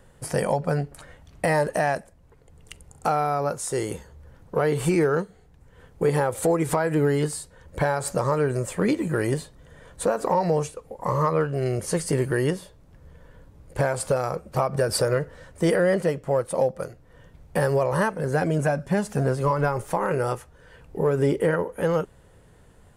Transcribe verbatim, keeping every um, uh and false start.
Stay open. And at, uh, let's see, right here, we have forty-five degrees past the one hundred three degrees. So that's almost one hundred sixty degrees past the top dead center. The air intake port's open. And what will happen is that means that piston has gone down far enough where the air inlet